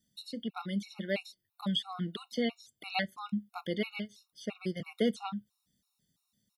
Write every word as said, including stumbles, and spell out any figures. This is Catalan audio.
Els equipaments i serveis com són dutxes, telèfon, papereres, servei de neteja.